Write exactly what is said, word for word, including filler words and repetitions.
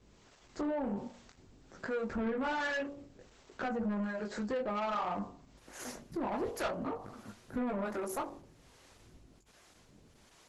좀 그 별말까지 거는 그 주제가 좀 아쉽지 않나? 그런 거 마음에 들었어?